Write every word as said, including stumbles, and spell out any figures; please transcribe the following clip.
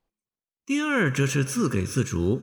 第二则是自给自足，